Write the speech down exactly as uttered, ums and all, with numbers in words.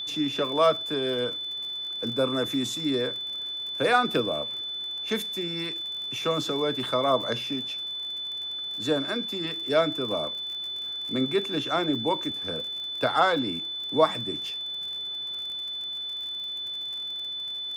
شي شغلات الدرنفيسية فيا انتظار. شفتي شلون سويتي خراب عشك؟ زين انت يا انتظار من قلت لك اني بوقتها تعالي وحدك